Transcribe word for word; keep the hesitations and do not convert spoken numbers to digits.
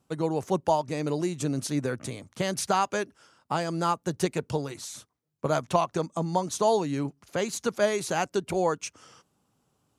to go to a football game at Allegiant and see their team. Can't stop it. I am not the ticket police. But I've talked to, amongst all of you, face-to-face at the Torch,